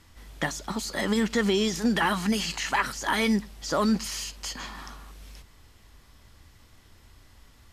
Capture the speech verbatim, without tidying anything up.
Das auserwählte Wesen darf nicht schwach sein, sonst...